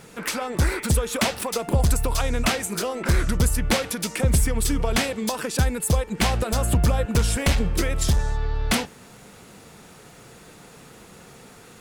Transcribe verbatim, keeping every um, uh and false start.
Klang. Für solche Opfer, da braucht es doch einen Eisenrang. Du bist die Beute, du kämpfst hier ums Überleben. Mach ich einen zweiten Part, dann hast du bleibende Schäden, Bitch.